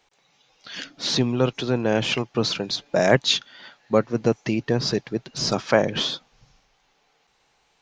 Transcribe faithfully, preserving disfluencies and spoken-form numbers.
Similar to the National President's Badge, but with the theta set with sapphires.